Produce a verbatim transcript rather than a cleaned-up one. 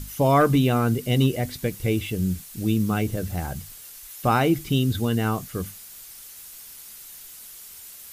far beyond any expectation we might have had. Five teams went out for